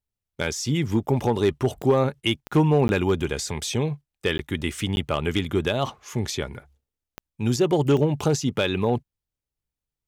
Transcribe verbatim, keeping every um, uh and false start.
Ainsi, vous comprendrez pourquoi et comment la loi de l'Assomption, telle que définie par Neuville-Goddard, fonctionne. Nous aborderons principalement